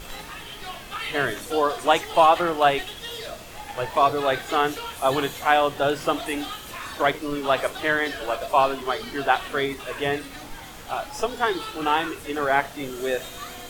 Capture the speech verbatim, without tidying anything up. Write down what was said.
parent, or like father, like like father, like son. Uh, when a child does something strikingly like a parent or like a father, you might hear that phrase again. Uh, sometimes when I'm interacting with